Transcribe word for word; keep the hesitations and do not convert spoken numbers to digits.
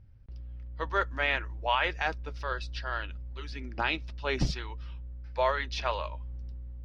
Herbert ran wide at the first turn, losing ninth place to Barrichello.